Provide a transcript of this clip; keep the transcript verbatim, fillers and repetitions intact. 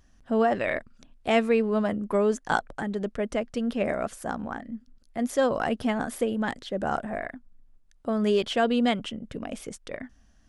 However, every woman grows up under the protecting care of someone, and so I cannot say much about her. Only it shall be mentioned to my sister.